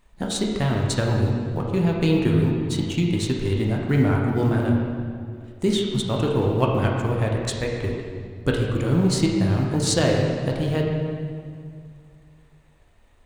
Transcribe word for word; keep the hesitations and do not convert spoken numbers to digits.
Now sit down and tell me what you have been doing since you disappeared in that remarkable manner. This was not at all what Mountjoy had expected, but he could only sit down and say that he had